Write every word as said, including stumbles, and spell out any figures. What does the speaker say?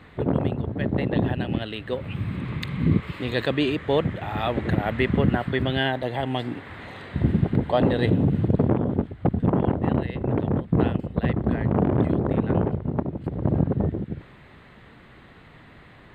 Pag Domingo pwede daghang mga ligo. Ni kagabi ipod, ah, grabe po na po yung mga daghang mag kuan diri. Diri nakabutang lifeguard duty lang.